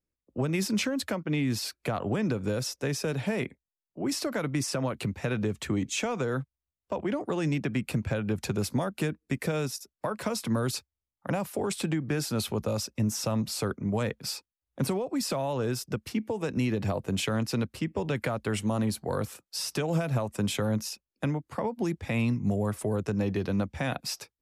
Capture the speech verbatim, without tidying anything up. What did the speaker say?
When these insurance companies got wind of this, they said, hey, we still got to be somewhat competitive to each other, but we don't really need to be competitive to this market because our customers are now forced to do business with us in some certain ways. And so what we saw is the people that needed health insurance and the people that got their money's worth still had health insurance and were probably paying more for it than they did in the past.